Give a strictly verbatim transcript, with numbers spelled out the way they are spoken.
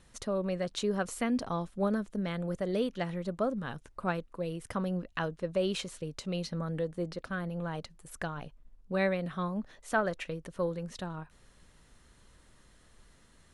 told me that you have sent off one of the men with a late letter to Budmouth, cried Grace, coming out vivaciously to meet him under the declining light of the sky, wherein hung, solitary, the folding star.